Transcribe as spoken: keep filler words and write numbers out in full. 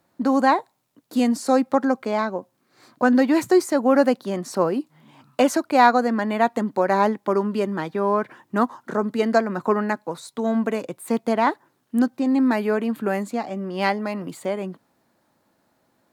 duda quién soy por lo que hago. Cuando yo estoy seguro de quién soy, eso que hago de manera temporal por un bien mayor, ¿no? Rompiendo a lo mejor una costumbre, etcétera, no tiene mayor influencia en mi alma, en mi ser, en